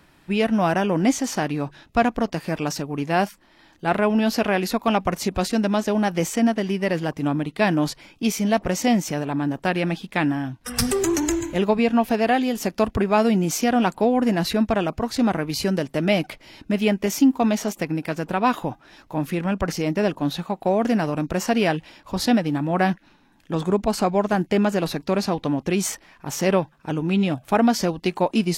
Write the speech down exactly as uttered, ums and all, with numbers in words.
El gobierno hará lo necesario para proteger la seguridad. La reunión se realizó con la participación de más de una decena de líderes latinoamericanos y sin la presencia de la mandataria mexicana. El gobierno federal y el sector privado iniciaron la coordinación para la próxima revisión del TEMEC mediante cinco mesas técnicas de trabajo, confirma el presidente del Consejo Coordinador Empresarial, José Medina Mora. Los grupos abordan temas de los sectores automotriz, acero, aluminio, farmacéutico y distribución.